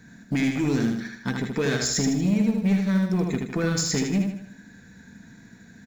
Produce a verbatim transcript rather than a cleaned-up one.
me ayudan a que pueda seguir viajando, a que pueda seguir